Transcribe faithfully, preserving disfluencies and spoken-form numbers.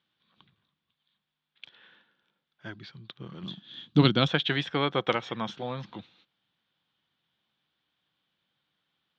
Jak by som to povedal? Dobre, dá sa ešte vyskladať tá trasa na Slovensku?